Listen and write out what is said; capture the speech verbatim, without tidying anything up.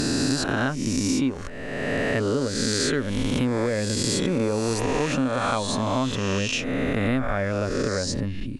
Serving where the studio was a portion of the house onto which Empire left the rest in peace.